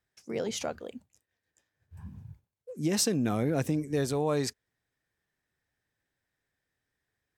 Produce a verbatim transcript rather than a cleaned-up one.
really struggling? Yes and no. I think there's always